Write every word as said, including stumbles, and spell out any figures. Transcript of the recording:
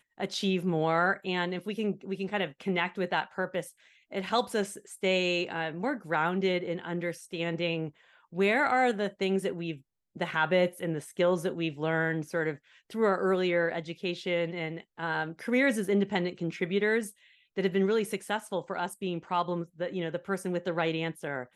achieve more. And if we can, we can kind of connect with that purpose, it helps us stay uh, more grounded in understanding where are the things that we've, the habits and the skills that we've learned sort of through our earlier education and um, careers as independent contributors that have been really successful for us being problems that, you know, the person with the right answer,